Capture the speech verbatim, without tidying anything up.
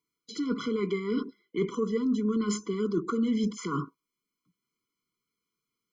après la guerre et proviennent du monastère de Konevitsa.